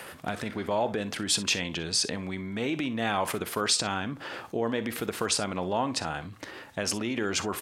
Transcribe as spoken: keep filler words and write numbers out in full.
I think we've all been through some changes, and we maybe now for the first time, or maybe for the first time in a long time, as leaders, we're